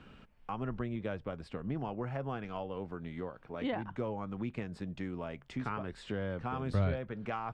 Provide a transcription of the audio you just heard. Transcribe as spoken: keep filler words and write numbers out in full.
I'm going to bring you guys by the store. Meanwhile, we're headlining all over New York. Like, yeah. we'd go on the weekends and do, like, two comic strip, comic and, strip right. and goth